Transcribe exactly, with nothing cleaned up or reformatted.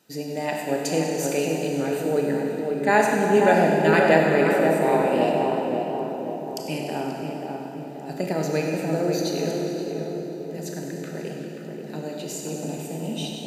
Using that for a tablescape in my foyer. Guys, can you believe I have not decorated for the fall yet? And, um, and um, I think I was waiting for those two. That's going to be pretty. I'll let you see when I finish.